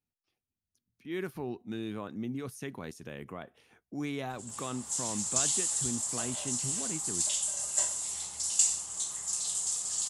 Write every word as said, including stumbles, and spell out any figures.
Beautiful move on. I mean, your segues today are great. We uh, have gone from budget to inflation to what is it?